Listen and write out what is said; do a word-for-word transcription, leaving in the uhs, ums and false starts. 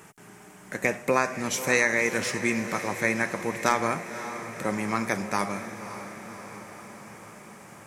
Aquest plat no es feia gaire sovint per la feina que portava, però a mi m'encantava.